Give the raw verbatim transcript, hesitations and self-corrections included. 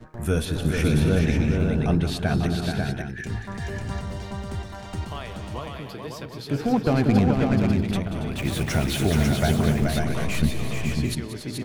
versus machine learning, understanding understanding. Hi, and welcome to this episode. Before diving into the technologies of transforming banking information,